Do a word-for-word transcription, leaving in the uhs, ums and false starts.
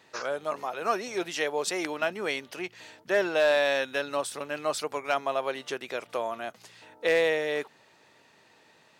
È normale, no? Io dicevo sei una new entry del, del nostro, nel nostro programma La Valigia di Cartone. E